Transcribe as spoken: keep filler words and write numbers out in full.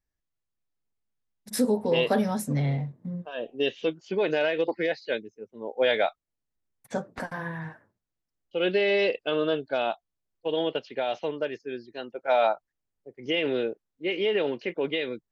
すごくわかで、りますね。うん、はい。で、す、すごい習い事増やしちゃうんですよ、その親が。そっか。それで、あの、なんか、子供たちが遊んだりする時間とか、なんかゲーム、家家でも結構ゲーム